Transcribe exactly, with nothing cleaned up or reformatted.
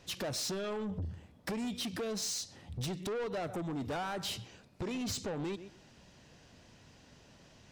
criticação, críticas de toda a comunidade, principalmente